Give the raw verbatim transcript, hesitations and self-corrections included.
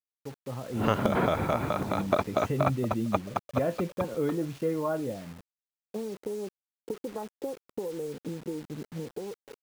çok daha eğlenceli. Senin dediğin gibi. Gerçekten öyle bir şey var yani. Evet evet. Peki başka sormayın izleyiciler. O